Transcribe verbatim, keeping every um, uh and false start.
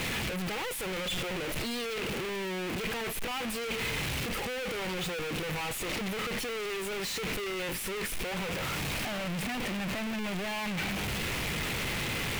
вдалася, на ваш погляд, і яка справді підходила, можливо, для вас, яку б ви хотіли залишити в своїх спогадах? Ви знаєте, напевно, я